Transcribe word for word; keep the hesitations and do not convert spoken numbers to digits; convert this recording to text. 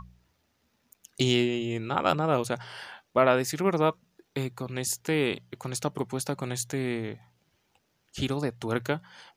Y nada, nada, o sea, para decir verdad, eh, con este, con esta propuesta, con este giro de tuerca,